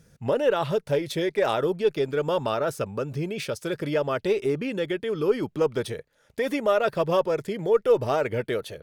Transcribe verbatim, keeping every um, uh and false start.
મને રાહત થઈ છે કે આરોગ્ય કેન્દ્રમાં મારા સંબંધીની શસ્ત્રક્રિયા માટે એ બી નેગેટિવ લોહી ઉપલબ્ધ છે. તેથી મારા ખભા પરથી મોટો ભાર ઘટ્યો છે.